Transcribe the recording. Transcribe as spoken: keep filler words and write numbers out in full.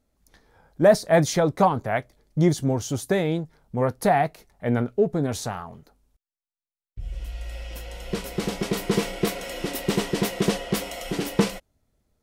Less head shell contact gives more sustain, more attack, and an opener sound.